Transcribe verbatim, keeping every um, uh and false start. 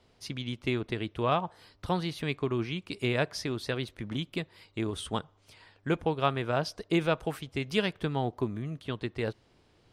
accessibilité au territoire, transition écologique et accès aux services publics et aux soins. Le programme est vaste et va profiter directement aux communes qui ont été